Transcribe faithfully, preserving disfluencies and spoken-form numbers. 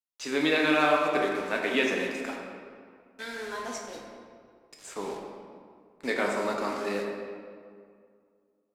沈みながらホテル行くのなんか嫌じゃないですか。うん、まあ確かに。そう。だからそんな感じで